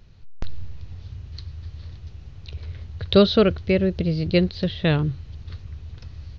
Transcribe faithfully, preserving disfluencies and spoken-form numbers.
кто сорок первый президент сша